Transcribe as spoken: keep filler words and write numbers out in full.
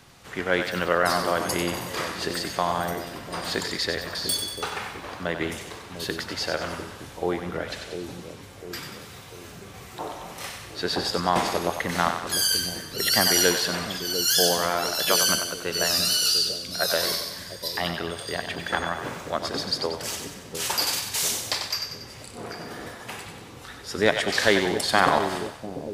P rating of around I P sixty-five, sixty-six, maybe sixty-seven, or even greater. So this is the master locking nut, which can be loosened for uh, adjustment of the lens at the angle of the actual camera once it's installed. So the actual cable itself